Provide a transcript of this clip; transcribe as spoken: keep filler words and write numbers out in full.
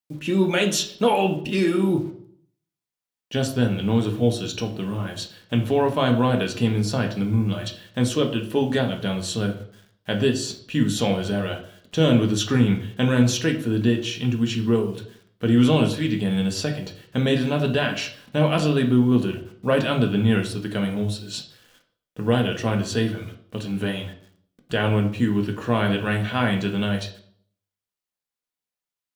Pew, mates! No, pew! Just then the noise of horses topped the rise, and four or five riders came in sight in the moonlight, and swept at full gallop down the slope. At this, Pew saw his error, turned with a scream, and ran straight for the ditch, into which he rolled. But he was on his feet again in a second, and made another dash, now utterly bewildered, right under the nearest of the coming horses. The rider tried to save him, but in vain. Down went Pew with a cry that rang high into the night.